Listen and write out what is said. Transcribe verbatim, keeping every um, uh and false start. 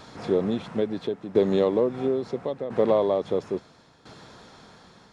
Medici epidemiologi se poate apela la această